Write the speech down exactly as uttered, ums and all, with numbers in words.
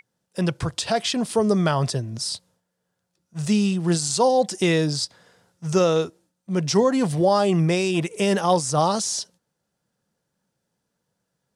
and the protection from the mountains, the result is the majority of wine made in Alsace